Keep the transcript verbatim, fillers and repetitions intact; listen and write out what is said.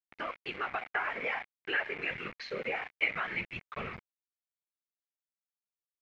Ottima battaglia, Vladimir Luxuria e Vanni Piccolo.